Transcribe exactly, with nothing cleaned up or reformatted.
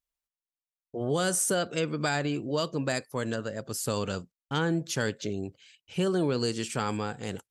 What's up, everybody? Welcome back for another episode of Unchurching, Healing Religious Trauma and